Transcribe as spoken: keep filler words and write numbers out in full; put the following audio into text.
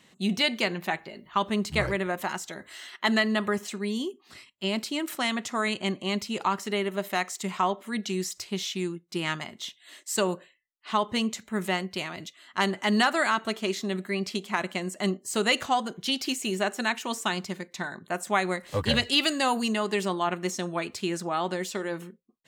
You did get infected, helping to get right. rid of it faster. And then number three, anti-inflammatory and antioxidative effects to help reduce tissue damage. So helping to prevent damage. And another application of green tea catechins, and so they call them G T Cs. That's an actual scientific term. That's why we're, okay. even, even though we know there's a lot of this in white tea as well, they're sort of